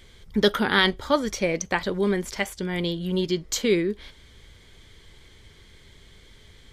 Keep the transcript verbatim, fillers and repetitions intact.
The Quran posited that a woman's testimony you needed two